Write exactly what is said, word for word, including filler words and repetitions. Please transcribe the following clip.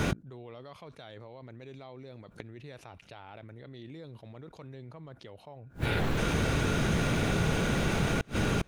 ดูแล้วก็เข้าใจเพราะว่ามันไม่ได้เล่าเรื่องแบบเป็นวิทยาศาสตร์จ๋าแต่มันก็มีเรื่องของมนุษย์คนนึงเข้ามาเกี่ยวข้อง